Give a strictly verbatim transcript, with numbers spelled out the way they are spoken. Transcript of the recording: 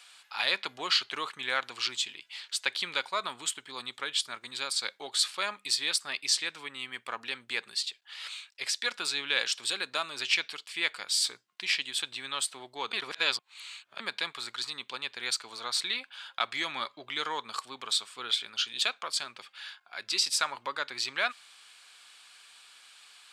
А это больше трех миллиардов жителей. С таким докладом выступила неправительственная организация Оксфэм, известная исследованиями проблем бедности. Эксперты заявляют, что взяли данные за четверть века с тысяча девятьсот девяностого года. Темпы загрязнения планеты резко возросли, объемы углеродных выбросов выросли на шестьдесят процентов, а десять самых богатых землян